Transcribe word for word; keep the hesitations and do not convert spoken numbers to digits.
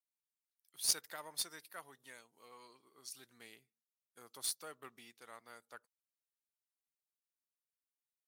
Setkávám se teďka hodně uh, s lidmi, to, to je blbý, teda ne tak